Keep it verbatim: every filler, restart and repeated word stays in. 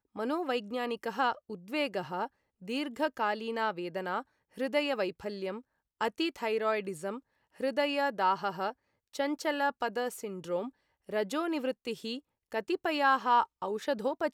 मनोवैज्ञानिकः उद्वेगः, दीर्घकालीना वेदना, हृदयवैफल्यम्, अतिथैरॉईडिज़म्, हृदय दाहः, चञ्चलपद सिण्ड्रोम्, रजोनिवृत्तिः, कतिपयाः औषधोप